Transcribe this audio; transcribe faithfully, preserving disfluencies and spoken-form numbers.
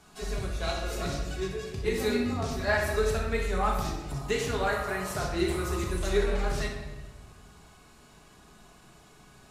Esse é o chato, tá assistido. Esse é, é, se você tá no making off, deixa o like pra gente saber que vocês curtiram.